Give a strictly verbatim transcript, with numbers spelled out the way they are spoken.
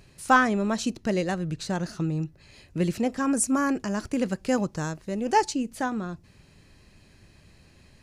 היא ממש התפללה וביקשה רחמים. ולפני כמה זמן הלכתי לבקר אותה, ואני יודעת שהיא צמה.